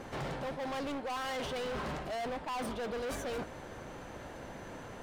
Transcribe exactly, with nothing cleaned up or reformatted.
Então, como a linguagem, é, no caso de adolescentes,